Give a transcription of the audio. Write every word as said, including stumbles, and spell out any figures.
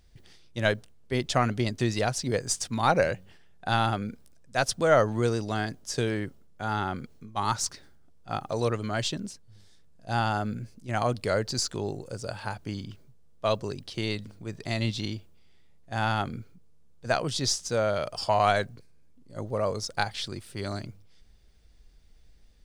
you know, be, trying to be enthusiastic about this tomato, um, that's where I really learnt to um, mask uh, a lot of emotions. Um, you know, I would go to school as a happy, bubbly kid with energy. Um, but that was just to hide, you know, what I was actually feeling.